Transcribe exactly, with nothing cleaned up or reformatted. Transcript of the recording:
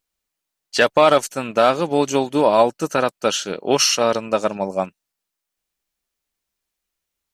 Жапаровдун дагы болжолдуу алты тарапташы Ош шаарында кармалган.